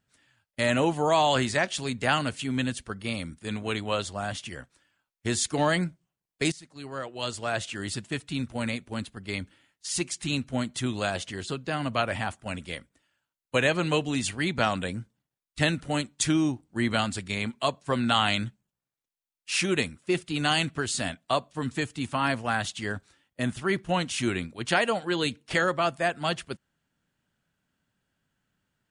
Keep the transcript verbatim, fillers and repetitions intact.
And overall, he's actually down a few minutes per game than what he was last year. His scoring, basically where it was last year. He's at fifteen point eight points per game, sixteen point two last year, so down about a half point a game. But Evan Mobley's rebounding, ten point two rebounds a game, up from nine. Shooting, fifty-nine percent, up from fifty-five last year. And three-point shooting, which I don't really care about that much, but